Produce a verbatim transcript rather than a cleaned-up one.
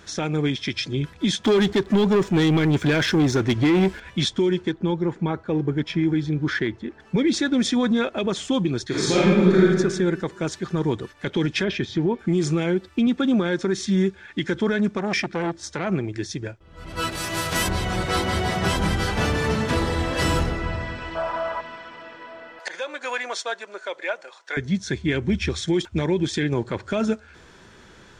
Санова из Чечни, историк-этнограф Наима Нефляшева из Адыгеи, историк-этнограф Макка Албагачиева из Ингушетии. Мы беседуем сегодня об особенностях славянных традиций северокавказских народов, которые чаще всего не знают и не понимают в России, и которые они порой считают странными для себя. Когда мы говорим о свадебных обрядах, традициях и обычаях свойств народу Северного Кавказа,